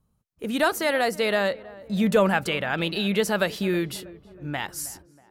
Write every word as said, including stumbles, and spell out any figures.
If you don't standardize data, you don't have data. I mean, you just have a huge mess.